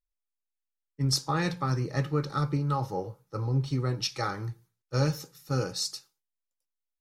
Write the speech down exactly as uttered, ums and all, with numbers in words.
Inspired by the Edward Albee novel "The Monkey Wrench Gang", Earth First!